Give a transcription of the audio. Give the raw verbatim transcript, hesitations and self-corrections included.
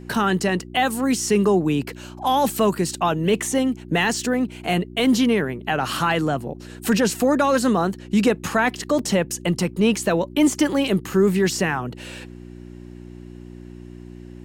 content every single week, all focused on mixing, mastering, and engineering at a high level. For just four dollars a month, you get practical tips and techniques that will instantly improve your sound.